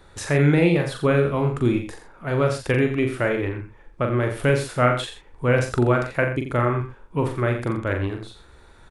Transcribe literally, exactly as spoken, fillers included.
As I may as well own to it, I was terribly frightened, but my first thoughts were as to what had become of my companions.